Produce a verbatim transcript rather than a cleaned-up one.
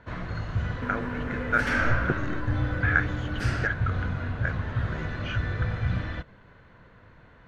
Awn ni gyda hyd ymhell i agor er mwyn gwneud yn siŵr.